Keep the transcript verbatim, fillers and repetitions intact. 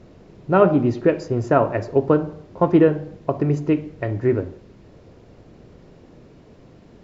Now he describes himself as open, confident, optimistic and driven.